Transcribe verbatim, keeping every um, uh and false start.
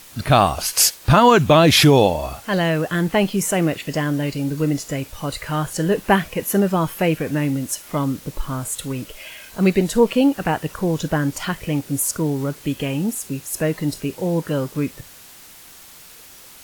Podcasts powered by Shaw. Hello, and thank you so much for downloading the Women Today podcast to look back at some of our favourite moments from the past week. And we've been talking about the call to ban tackling from school rugby games. We've spoken to the all-girl group